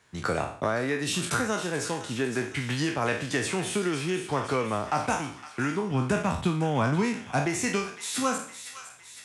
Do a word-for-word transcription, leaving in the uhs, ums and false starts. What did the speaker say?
Nicolas. Ouais, il y a des chiffres très intéressants qui viennent d'être publiés par l'application se loger point com. À Paris, le nombre d'appartements à louer a baissé de soixante